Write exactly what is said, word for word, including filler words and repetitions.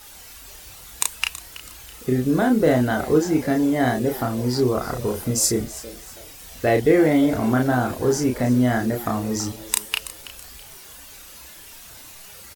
Edwuma bɛn na ozi kanya ne famuzi wɔ abrɔfin sim. Librarian ɔmana ozi kanya ne famuzi.